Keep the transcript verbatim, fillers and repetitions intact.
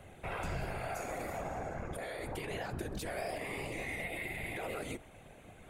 Hey, get it out the drain. Don't know you.